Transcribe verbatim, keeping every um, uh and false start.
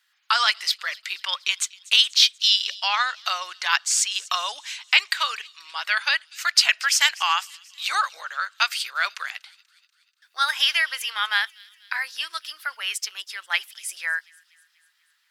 I like this bread, people. It's H E R O dot co and code MOTHERHOOD for ten percent off your order of Hero Bread. Well, hey there, busy mama. Are you looking for ways to make your life easier?